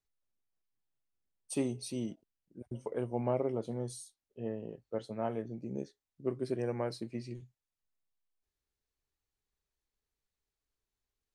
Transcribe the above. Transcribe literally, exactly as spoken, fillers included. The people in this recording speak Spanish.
Sí, sí, el, fo- el formar relaciones eh, personales, ¿entiendes? Creo que sería lo más difícil.